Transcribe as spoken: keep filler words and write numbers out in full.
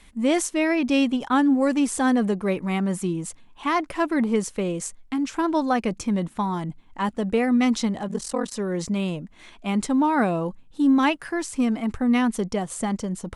This very day the unworthy son of the great Ramesses had covered his face and trembled like a timid fawn at the bare mention of the sorcerer's name, and tomorrow he might curse him and pronounce a death sentence upon him.